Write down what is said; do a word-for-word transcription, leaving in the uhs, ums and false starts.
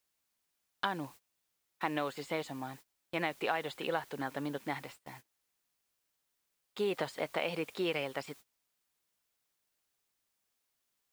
Anu. Hän nousi seisomaan ja näytti aidosti ilahtuneelta minut nähdestään. Kiitos, että ehdit kiireiltäsi.